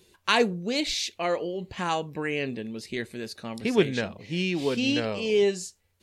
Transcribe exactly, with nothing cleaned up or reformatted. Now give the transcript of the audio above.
I wish our old pal Brandon was here for this conversation. He would know. He would he know. He is